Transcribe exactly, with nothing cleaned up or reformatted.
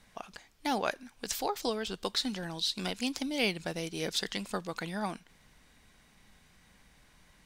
Now what? With four floors with books and journals, you might be intimidated by the idea of searching for a book on your own.